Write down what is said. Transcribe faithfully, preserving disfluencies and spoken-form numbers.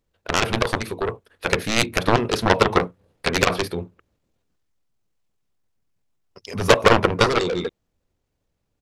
انا عارف ان انت اصلا ليك في الكوره، فكان في كرتون اسمه ابطال الكوره كان بيجي على سبيس تون. بالظبط، لو انت منتظر ال- ال-